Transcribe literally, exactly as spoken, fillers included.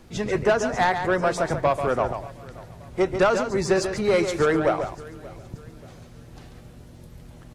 It doesn't act very much like a buffer at all. It doesn't resist pH very well.